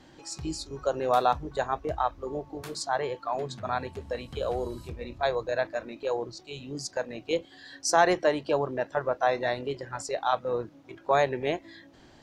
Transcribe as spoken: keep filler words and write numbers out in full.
एक सीरीज शुरू करने वाला हूं, जहां पे आप लोगों को वो सारे अकाउंट्स बनाने के तरीके और उनके वेरीफाई वगैरह करने के और उसके यूज़ करने के सारे तरीके और मेथड बताए जाएंगे, जहां से आप बिटकॉइन में